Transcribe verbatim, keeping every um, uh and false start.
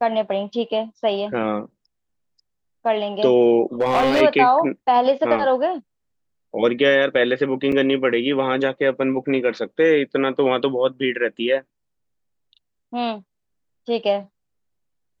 करने पड़ेंगे, ठीक है, सही है। हाँ। कर लेंगे। तो और वहाँ ये एक बताओ, एक। पहले से हाँ। करोगे? और क्या यार, पहले से बुकिंग करनी पड़ेगी, वहां जाके अपन बुक नहीं कर सकते इतना, तो वहां तो बहुत भीड़ रहती है। हम्म। ठीक है।